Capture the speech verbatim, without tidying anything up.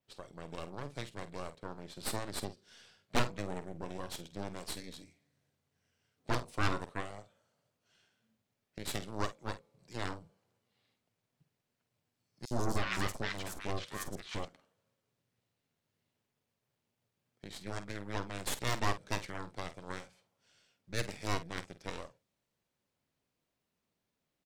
It's like my dad, one of the things my dad told me, he said, son, he said, don't do what everybody else is doing. That's easy. Don't follow the crowd. He says, what, what, you know, you know, he said, you want to be a real man, stand up and cut your own path and laugh. Be the head, not the tail.